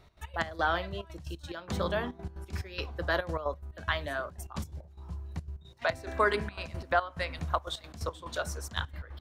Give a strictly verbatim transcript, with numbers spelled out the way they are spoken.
by allowing me to teach young children to create the better world that I know is possible. By supporting me in developing and publishing social justice math curriculum.